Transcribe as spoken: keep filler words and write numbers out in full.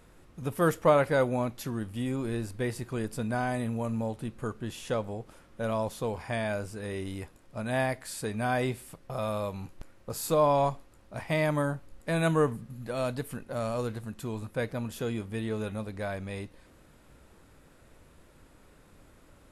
The first product I want to review is basically it's a nine in one multi-purpose shovel that also has a an axe, a knife, um, a saw, a hammer, and a number of uh, different uh, other different tools. In fact, I'm going to show you a video that another guy made.